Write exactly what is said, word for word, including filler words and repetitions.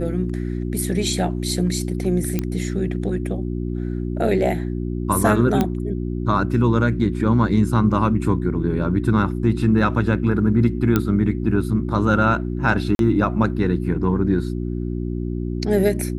Bir sürü iş yapmışım işte temizlikti şuydu buydu. Öyle. Sen ne Pazarları yaptın? tatil olarak geçiyor ama insan daha birçok yoruluyor ya. Bütün hafta içinde yapacaklarını biriktiriyorsun, biriktiriyorsun. Pazara her şeyi yapmak gerekiyor. Doğru diyorsun. Evet.